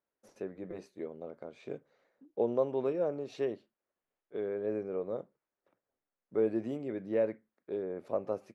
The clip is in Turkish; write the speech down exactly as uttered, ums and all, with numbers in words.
sevgi besliyor onlara karşı. Ondan dolayı, hani, şey, eee, ne denir ona? Böyle dediğin gibi diğer, eee, fantastik